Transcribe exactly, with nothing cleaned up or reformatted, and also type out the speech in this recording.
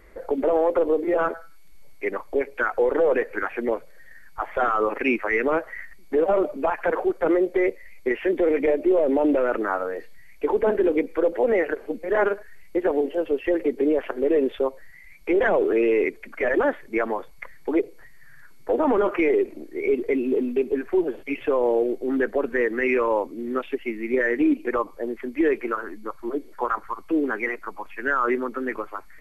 compramos otra propiedad que nos cuesta horrores, pero hacemos asados, rifas y demás, va, va a estar justamente el centro recreativo de Amanda Bernardes, que justamente lo que propone es recuperar esa función social que tenía San Lorenzo, que era, eh, que además, digamos, porque pongámonos que el, el, el, el fútbol se hizo un, un deporte medio, no sé si diría de élite, pero en el sentido de que los, los futbolistas cobran fortuna, que es desproporcionado y un montón de cosas.